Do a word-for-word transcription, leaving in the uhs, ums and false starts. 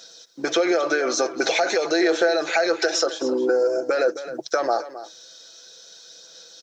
بتواجه قضيه بالظبط، بتحاكي قضيه فعلا، حاجه بتحصل في البلد في المجتمع.